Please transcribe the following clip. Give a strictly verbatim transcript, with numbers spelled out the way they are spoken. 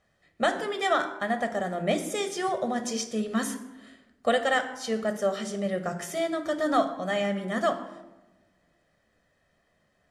番組ではあなたからのメッセージをお待ちしています。これから就活を始める学生の方のお悩みなど、